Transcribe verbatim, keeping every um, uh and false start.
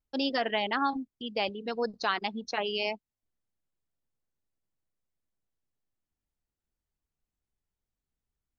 तो नहीं कर रहे हैं ना हम कि दिल्ली में वो जाना ही चाहिए।